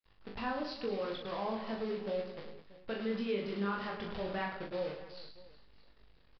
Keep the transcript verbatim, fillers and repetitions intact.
The palace doors were all heavily bolted, but Medea did not have to pull back the bolts.